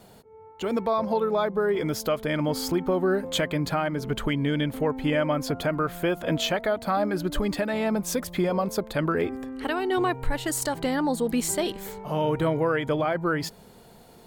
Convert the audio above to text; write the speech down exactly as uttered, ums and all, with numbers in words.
Join the Bomb Holder Library in the Stuffed Animals Sleepover. Check-in time is between noon and four p.m. on September fifth, and checkout time is between ten a.m. and six p.m. on September eighth. How do I know my precious stuffed animals will be safe? Oh, don't worry, the library's...